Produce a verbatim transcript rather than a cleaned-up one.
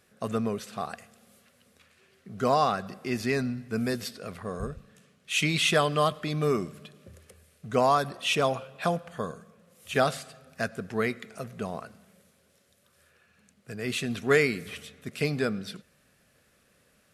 of the Most High. God is in the midst of her. She shall not be moved. God shall help her just at the break of dawn. The nations raged, the kingdoms